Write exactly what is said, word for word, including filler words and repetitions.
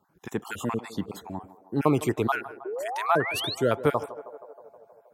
T'étais présent dans l'équipe à ce moment-là. Non, mais tu étais mal. Tu étais mal parce que tu as peur.